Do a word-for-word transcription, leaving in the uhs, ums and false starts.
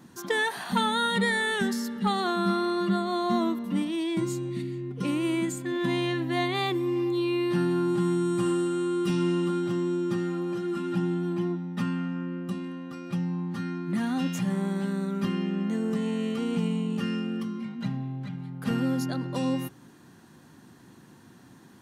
The hardest part of this is leaving you. Now turn away, 'cause I'm over.